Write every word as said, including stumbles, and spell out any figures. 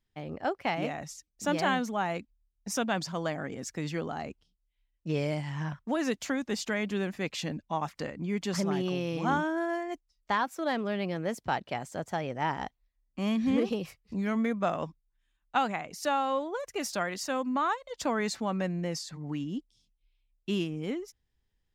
Okay. Yes. Sometimes yeah. like, sometimes hilarious because you're like, yeah. What is it? Truth is stranger than fiction often. You're just I like, mean, what? That's what I'm learning on this podcast. I'll tell you that. Mm-hmm. You and me both. Okay. So let's get started. So my notorious woman this week is